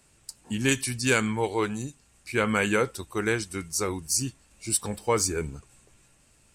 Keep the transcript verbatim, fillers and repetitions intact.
Il étudie à Moroni puis à Mayotte au collège de Dzaoudzi jusqu'en troisième.